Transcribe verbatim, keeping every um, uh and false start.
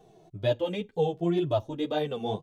বেতনিত ঔ পৰিল বাসুদেৱায় নমঃ।